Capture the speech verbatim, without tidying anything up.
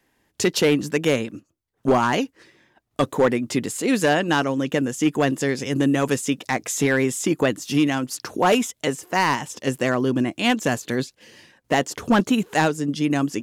to change the game. Why? According to D'Souza, not only can the sequencers in the NovaSeq X series sequence genomes twice as fast as their Illumina ancestors, that's twenty thousand genomes a